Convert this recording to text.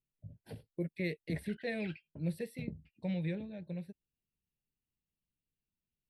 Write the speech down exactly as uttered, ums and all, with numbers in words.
Porque existe, un- no sé si como bióloga conoces